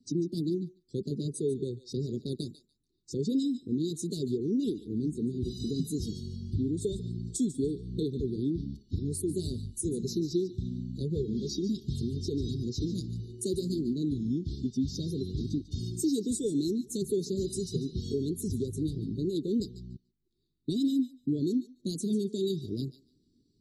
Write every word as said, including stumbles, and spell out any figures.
今天大刚和大家做一个小小的报告。首先呢，我们要知道由内我们怎么样去提高自己，比如说拒绝背后的原因，然后塑造自我的信心，包括我们的心态，怎么样建立良好的心态，再加上我们的礼仪以及销售的途径，这些都是我们在做销售之前，我们自己要增加我们的内功的。然后呢，我们把这方面锻炼好了，